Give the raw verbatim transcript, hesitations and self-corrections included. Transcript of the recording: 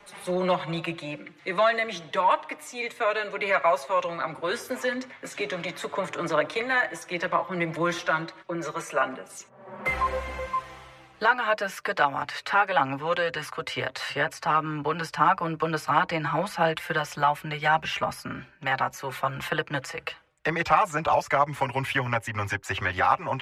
so noch nie gegeben. Wir wollen nämlich dort gezielt fördern, wo die Herausforderungen am größten sind. Es geht um die Zukunft unserer Kinder, es geht aber auch um den Wohlstand unseres Landes. Lange hat es gedauert. Tagelang wurde diskutiert. Jetzt haben Bundestag und Bundesrat den Haushalt für das laufende Jahr beschlossen. Mehr dazu von Philipp Nützig. Im Etat sind Ausgaben von rund vierhundertsiebenundsiebzig Milliarden und